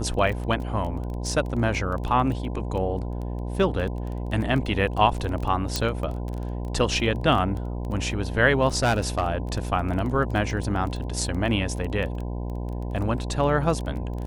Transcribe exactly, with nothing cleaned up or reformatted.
His wife went home, set the measure upon the heap of gold, filled it, and emptied it often upon the sofa, till she had done, when she was very well satisfied to find the number of measures amounted to so many as they did, and went to tell her husband,